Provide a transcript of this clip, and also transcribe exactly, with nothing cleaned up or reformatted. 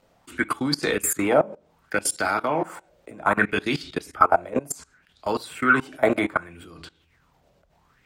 Ich begrüße es sehr, dass darauf in einem Bericht des Parlaments ausführlich eingegangen wird.